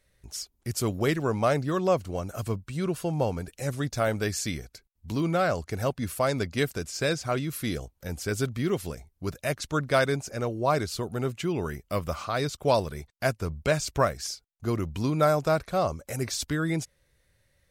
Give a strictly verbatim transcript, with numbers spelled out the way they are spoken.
It's a way to remind your loved one of a beautiful moment every time they see it. Blue Nile can help you find the gift that says how you feel and says it beautifully, with expert guidance and a wide assortment of jewelry of the highest quality at the best price. Go to Blue Nile dot com and experience